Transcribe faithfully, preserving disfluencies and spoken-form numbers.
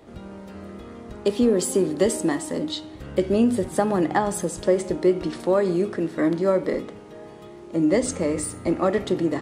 If you receive this message, it means that someone else has placed a bid before you confirmed your bid. In this case, in order to be the